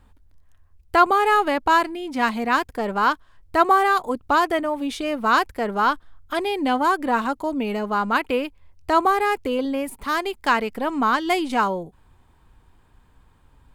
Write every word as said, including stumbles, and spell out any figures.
તમારા વેપારની જાહેરાત કરવા, તમારા ઉત્પાદનો વિશે વાત કરવા અને નવા ગ્રાહકો મેળવવા માટે તમારા તેલને સ્થાનિક કાર્યક્રમમાં લઈ જાઓ.